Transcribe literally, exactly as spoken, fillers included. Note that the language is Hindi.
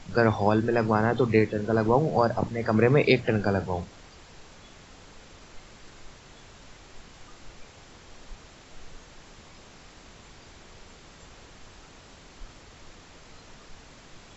अगर हॉल में लगवाना है तो डेढ़ टन का लगवाऊं और अपने कमरे में एक टन का लगवाऊं।